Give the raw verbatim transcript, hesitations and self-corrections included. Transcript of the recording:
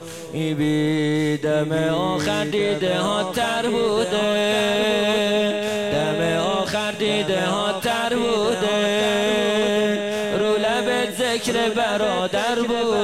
بی دم آخر دیده ها تر بوده، دم آخر دیده ها تر بوده، رو لب ذکر برادر بود.